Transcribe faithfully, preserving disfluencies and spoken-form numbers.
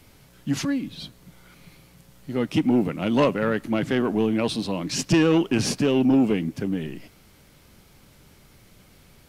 You freeze. You go, keep moving. I love Eric, my favorite Willie Nelson song, Still is Still Moving to Me.